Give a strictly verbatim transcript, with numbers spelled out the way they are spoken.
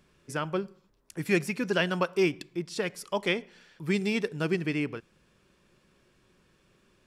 Example, if you execute the line number eight, it checks, okay, we need Naveen variable.